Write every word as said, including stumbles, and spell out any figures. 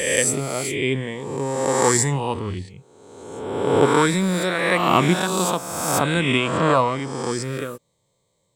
अभी तक तो सब हमने देख लिया होगा कि पॉइजनिंग क्या